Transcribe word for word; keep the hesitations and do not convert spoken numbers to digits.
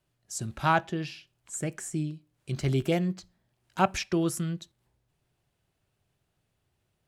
sympathisch, sexy, intelligent, abstoßend.